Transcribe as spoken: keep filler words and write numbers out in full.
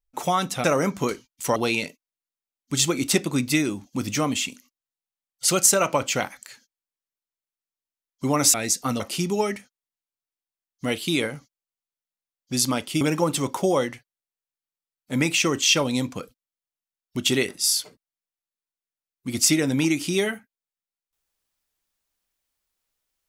quantize our input for our way in, which is what you typically do with a drum machine. So let's set up our track. We want to size on the keyboard, right here. This is my key. I'm going to go into record and make sure it's showing input, which it is. We can see it on the meter here.